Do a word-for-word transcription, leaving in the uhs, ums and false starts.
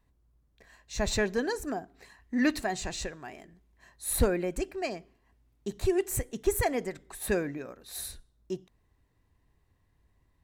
Şaşırdınız mı? Lütfen şaşırmayın. Söyledik mi? İki, üç, iki senedir söylüyoruz.